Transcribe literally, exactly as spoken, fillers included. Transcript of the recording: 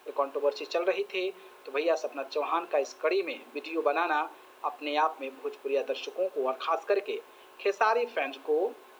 ये कंट्रोवर्सी चल रही थी। तो भैया सपना चौहान का इस कड़ी में वीडियो बनाना अपने आप में भोजपुरिया दर्शकों को और ख़ास करके खेसारी फैंस को